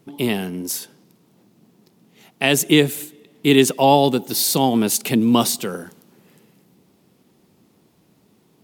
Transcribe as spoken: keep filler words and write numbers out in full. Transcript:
ends, as if it is all that the psalmist can muster.